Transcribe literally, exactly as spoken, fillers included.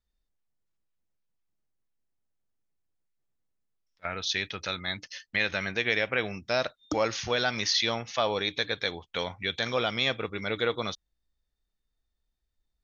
Claro, sí, totalmente. Mira, también te quería preguntar, ¿cuál fue la misión favorita que te gustó? Yo tengo la mía, pero primero quiero conocer.